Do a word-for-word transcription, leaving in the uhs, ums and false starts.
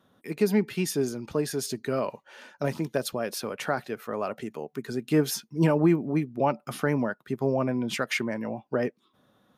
it gives me pieces and places to go. And I think that's why it's so attractive for a lot of people, because it gives, you know, we, we want a framework. People want an instruction manual, right?